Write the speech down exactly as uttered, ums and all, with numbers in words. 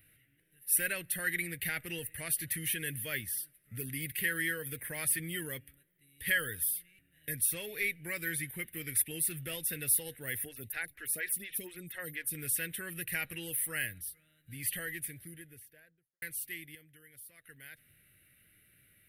set out targeting the capital of prostitution and vice, the lead carrier of the cross in Europe, Paris. And so eight brothers equipped with explosive belts and assault rifles attacked precisely chosen targets in the center of the capital of France. These targets included the Stade de France Stadium during a soccer match,